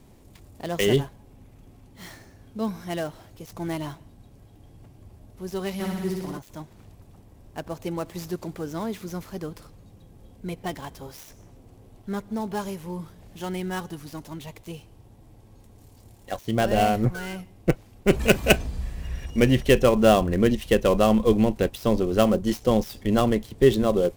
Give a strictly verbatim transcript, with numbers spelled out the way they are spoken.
Alors ça va. Bon, alors, qu'est-ce qu'on a là? Vous aurez rien de plus pour l'instant. Apportez-moi plus de composants et je vous en ferai d'autres. Mais pas gratos. Maintenant, barrez-vous. J'en ai marre de vous entendre jacter. Merci madame. Ouais, ouais. Modificateur d'armes. Les modificateurs d'armes augmentent la puissance de vos armes à distance. Une arme équipée génère de la